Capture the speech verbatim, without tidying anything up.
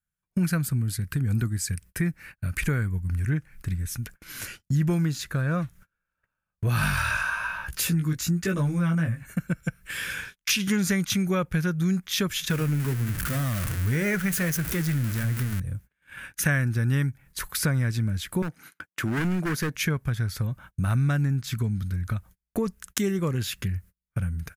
홍삼 선물 세트, 면도기 세트, 필요해 보급료를 드리겠습니다. 이보미 씨가요. 와, 친구 진짜 너무하네. 취준생 친구 앞에서 눈치 없이 저러는 거 보니까 왜 회사에서 깨지는지 알겠네요. 사연자님 속상해하지 마시고 좋은 곳에 취업하셔서 맘 맞는 직원분들과 꽃길 걸으시길 바랍니다.